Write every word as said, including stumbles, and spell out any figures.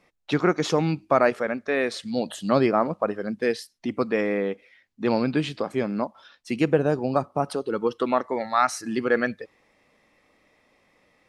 Yo creo que son para diferentes moods, ¿no? Digamos, para diferentes tipos de, de momento y situación, ¿no? Sí que es verdad que un gazpacho te lo puedes tomar como más libremente.